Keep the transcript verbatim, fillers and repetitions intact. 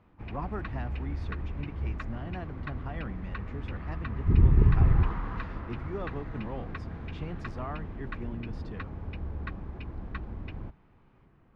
Robert Half research indicates nine out of ten hiring managers are having difficulty hiring. If you have open roles, chances are you're feeling this too.